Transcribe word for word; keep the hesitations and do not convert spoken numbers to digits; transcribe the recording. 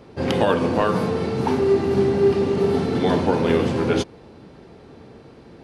Part of the park. More importantly, it was traditional.